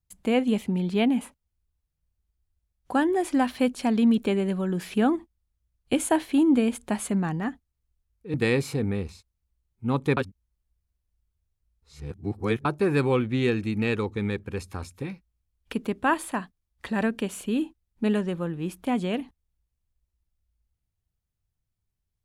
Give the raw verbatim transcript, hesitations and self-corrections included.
de diez mil yenes. ¿Cuándo es la fecha límite de devolución? ¿Es a fin de esta semana? De ese mes. No te vayas. ¿Ya te devolví el dinero que me prestaste? ¿Qué te pasa? Claro que sí. Me lo devolviste ayer.